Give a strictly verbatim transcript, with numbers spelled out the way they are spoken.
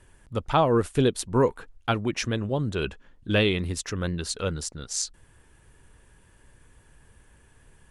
The power of Philip's brook, at which men wondered, lay in his tremendous earnestness.